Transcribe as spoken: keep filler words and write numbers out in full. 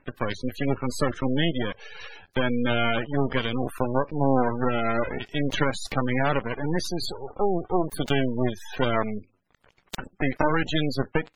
place. And if you look on social media, then uh, you'll get an awful lot more uh, interest coming out of it. And this is all, all to do with um, the origins of Bitcoin.